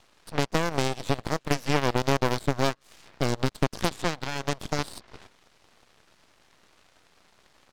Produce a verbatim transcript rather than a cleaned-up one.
Ce matin, j'ai le grand plaisir et l'honneur de recevoir notre très fin grand homme de France,